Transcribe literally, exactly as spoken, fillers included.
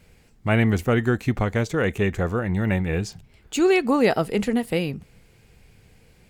My name is Rudiger Q Podcaster, aka Trevor, and your name is? Julia Gulia of internet fame.